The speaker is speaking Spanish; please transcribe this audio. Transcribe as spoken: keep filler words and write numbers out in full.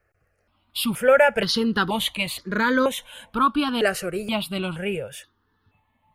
Su flora presenta bosques ralos propia de las orillas de los ríos.